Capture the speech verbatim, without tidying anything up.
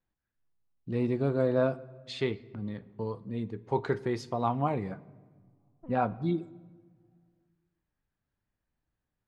Lady Gaga'yla şey hani o neydi? Poker Face falan var ya. Ya bir